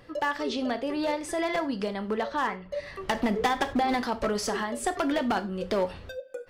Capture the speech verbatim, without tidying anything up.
packaging material sa lalawigan ng Bulacan at nagtatakda ng kaparusahan sa paglabag nito.